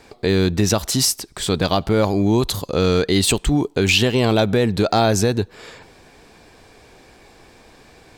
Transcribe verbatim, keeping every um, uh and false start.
euh, des artistes, que ce soit des rappeurs ou autres, euh, et surtout euh, gérer un label de A à Z.